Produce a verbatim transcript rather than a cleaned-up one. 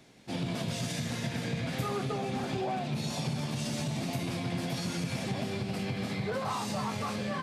Don't walk away!